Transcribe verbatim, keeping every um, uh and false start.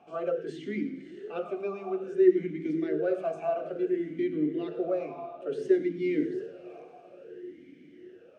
right up the street. I'm familiar with this neighborhood because my wife has had a community theater a block away for seven years.